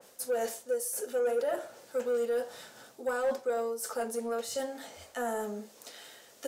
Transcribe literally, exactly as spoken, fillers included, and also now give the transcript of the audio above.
with this Weleda or Weleda Wild Rose Cleansing Lotion. Um,